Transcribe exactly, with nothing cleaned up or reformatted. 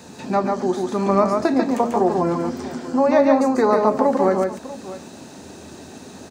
на вкус. Думаю, остынет, попробую. Но я не успела попробовать.